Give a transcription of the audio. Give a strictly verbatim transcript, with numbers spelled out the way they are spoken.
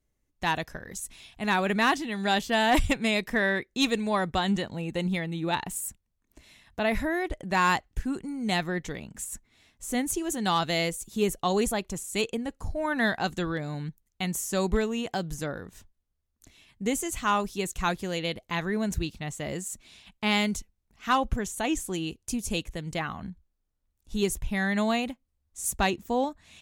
that occurs. And I would imagine in Russia, it may occur even more abundantly than here in the U S. But I heard that Putin never drinks. Since he was a novice, he has always liked to sit in the corner of the room and soberly observe. This is how he has calculated everyone's weaknesses and how precisely to take them down. He is paranoid, spiteful,